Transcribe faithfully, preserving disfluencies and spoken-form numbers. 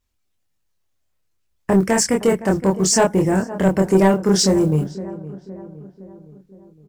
En cas que aquest tampoc ho sàpiga, repetirà el procediment.